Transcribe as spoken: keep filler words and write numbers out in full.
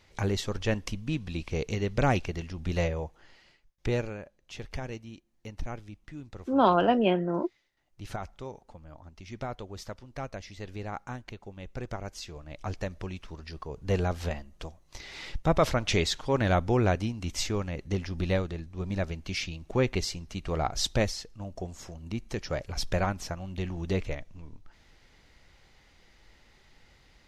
alle sorgenti bibliche ed ebraiche del Giubileo per cercare di entrarvi più in profondità. No, la mia no. Di fatto, come ho anticipato, questa puntata ci servirà anche come preparazione al tempo liturgico dell'Avvento. Papa Francesco, nella bolla di indizione del Giubileo del duemilaventicinque, che si intitola Spes non confundit, cioè la speranza non delude, che è